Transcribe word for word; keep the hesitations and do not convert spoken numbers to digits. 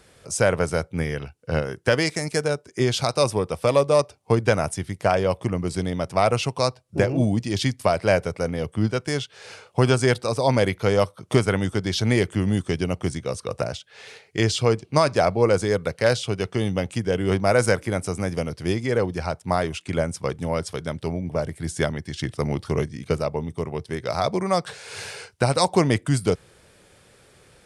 szervezetnél tevékenykedett, és hát az volt a feladat, hogy denácifikálja a különböző német városokat, de uh-huh. úgy, és itt vált lehetetlenné a küldetés, hogy azért az amerikaiak közreműködése nélkül működjön a közigazgatás. És hogy nagyjából ez érdekes, hogy a könyvben kiderül, hogy már ezerkilencszáznegyvenöt végére, ugye hát május kilenc vagy nyolc, vagy nem tudom, Ungvári Krisztián mit is írtam múltkor, hogy igazából mikor volt vége a háborúnak, tehát akkor még küzdött